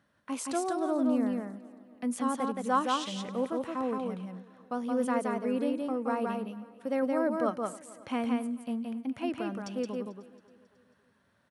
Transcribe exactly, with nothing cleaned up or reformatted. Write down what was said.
I stole, I stole a little, little nearer and saw, and saw that exhaustion had overpowered him while he while was he either reading, reading or writing, writing for there, for there were books, books pens, ink, and paper on the table.